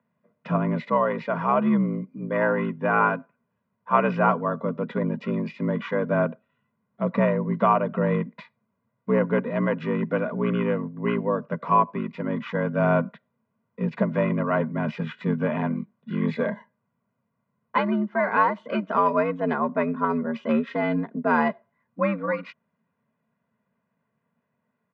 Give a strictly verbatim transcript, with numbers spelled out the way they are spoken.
telling a story. So how do you marry that? How does that work with between the teams to make sure that, okay, we got a great, we have good imagery, but we need to rework the copy to make sure that it's conveying the right message to the end user? I mean, for us, it's always an open conversation, but we've reached